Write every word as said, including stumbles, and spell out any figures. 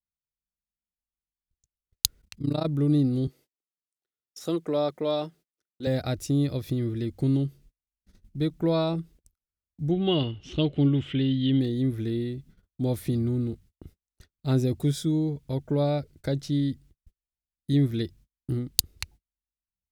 Mlabluninu sankloa lɛ atin ɔfin vle kunu bekloa buma sankun lufle yime yin vle mɔfin nunu anzɛ kusu ɔkloa kaci yin vle.